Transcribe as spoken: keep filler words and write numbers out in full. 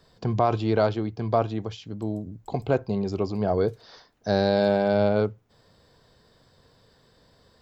tym bardziej raził i tym bardziej właściwie był kompletnie niezrozumiały. Eee...